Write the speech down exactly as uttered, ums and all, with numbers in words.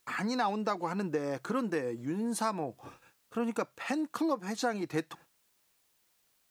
많이 나온다고 하는데, 그런데 윤사모, 그러니까 팬클럽 회장이 대통령